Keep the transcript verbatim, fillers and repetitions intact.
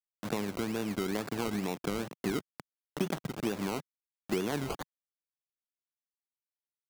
dans le domaine de l'agroalimentaire et, plus particulièrement, de l'industrie.